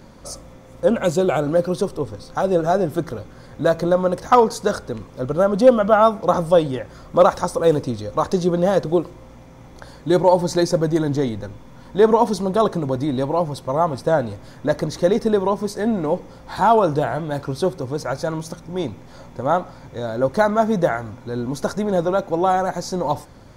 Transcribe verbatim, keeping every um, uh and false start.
انعزل عن المايكروسوفت اوفيس، هذه هذه الفكره. لكن لما انك تحاول تستخدم البرنامجين مع بعض راح تضيع، ما راح تحصل اي نتيجه، راح تجي بالنهايه تقول ليبرو اوفيس ليس بديلا جيدا. ليبرو اوفيس من قال لك انه بديل، ليبرو اوفيس برامج ثانيه، لكن اشكاليه الليبرو اوفيس انه حاول دعم مايكروسوفت اوفيس عشان المستخدمين، تمام؟ لو كان ما في دعم للمستخدمين هذولاك والله انا احس انه افضل.